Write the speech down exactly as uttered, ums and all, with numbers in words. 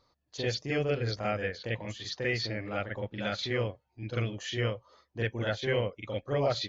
Gestió de les dades, que consisteix en la recopilació, introducció, depuració i comprovació